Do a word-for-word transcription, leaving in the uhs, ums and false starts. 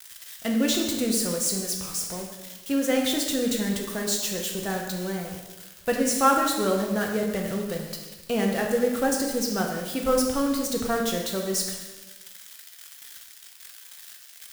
And wishing to do so as soon as possible, he was anxious to return to Christ Church without delay. But his father's will had not yet been opened, and at the request of his mother, he postponed his departure till this